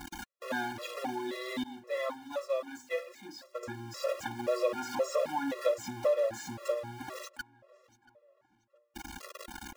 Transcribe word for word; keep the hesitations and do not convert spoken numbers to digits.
pra, tipo, ler algumas obras que é difícil fazer isso, sabe? Algumas obras que são únicas, assim, parece, então...